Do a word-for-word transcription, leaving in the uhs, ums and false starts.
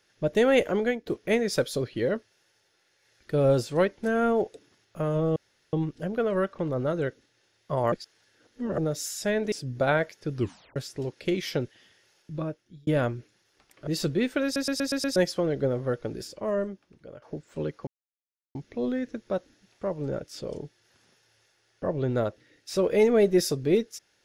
But anyway, I'm going to end this episode here, because right now um, I'm gonna work on another arc. I'm gonna send this back to the first location. But yeah, this will be for this. Next one, we're gonna work on this arm. We're gonna hopefully complete it, but probably not. So probably not. So anyway, this will be it.